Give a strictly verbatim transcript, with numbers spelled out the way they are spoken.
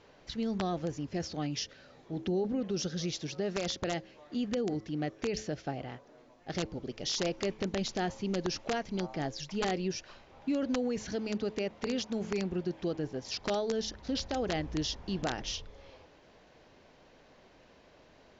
mil novas infecções, o dobro dos registros da véspera e da última terça-feira. A República Checa também está acima dos quatro mil casos diários e ordenou o encerramento até três de novembro de todas as escolas, restaurantes e bares.